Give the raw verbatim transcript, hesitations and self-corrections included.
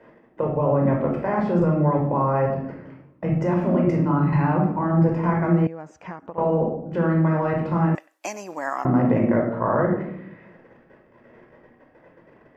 the welling up of fascism worldwide. I definitely did not have armed attack on the U S Capitol during my lifetime anywhere on my bingo card.